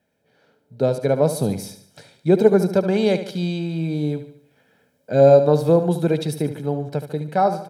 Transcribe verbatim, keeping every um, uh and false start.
das gravações. E outra coisa também é que uh, nós vamos, durante esse tempo que não está ficando em casa,